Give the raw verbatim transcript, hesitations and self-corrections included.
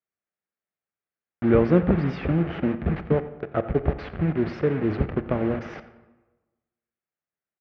Leurs impositions sont plus fortes à proportion de celles des autres paroisses.